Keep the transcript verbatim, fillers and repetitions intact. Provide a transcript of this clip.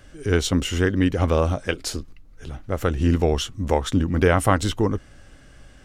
øh, som sociale medier har været her altid. Eller i hvert fald hele vores voksenliv. Men det er faktisk under